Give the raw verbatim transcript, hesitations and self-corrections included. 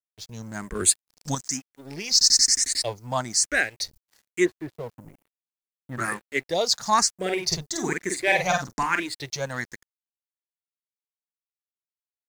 new members with the least of money spent is through social media. You know, right. It does cost money to do it because you got to have the bodies to generate the